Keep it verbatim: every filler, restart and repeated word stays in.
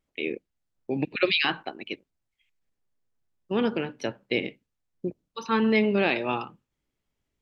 っていう、こう目論見があったんだけど、飲まなくなっちゃって、ここさんねんぐらいは、